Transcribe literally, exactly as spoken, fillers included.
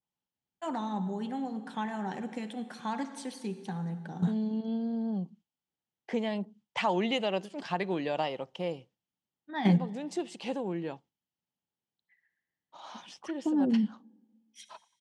가려라. 뭐 이런 거는 가려라. 이렇게 좀 가르칠 수 있지 않을까. 음. 그냥 다 올리더라도 좀 가리고 올려라 이렇게. 근데 막 네. 눈치 없이 계속 올려. 아 스트레스 그러면 받아요.